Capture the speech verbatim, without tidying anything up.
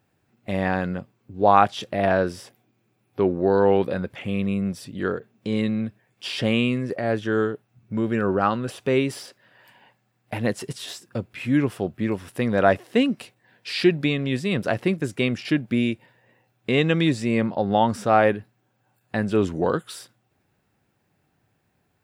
and watch as the world and the paintings you're in change as you're moving around the space. And it's it's just a beautiful, beautiful thing that I think should be in museums. I think this game should be in a museum alongside Enzo's works.